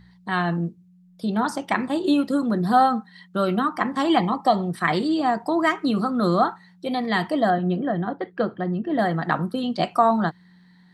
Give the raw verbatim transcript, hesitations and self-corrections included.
à, thì nó sẽ cảm thấy yêu thương mình hơn, rồi nó cảm thấy là nó cần phải à, cố gắng nhiều hơn nữa. Cho nên là cái lời những lời nói tích cực là những cái lời mà động viên trẻ con là